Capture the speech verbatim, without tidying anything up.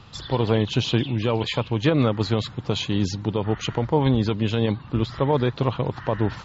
sporo zanieczyszczeń udziało światło dzienne, bo w związku też i z budową przepompowni, z obniżeniem lustra wody, trochę odpadów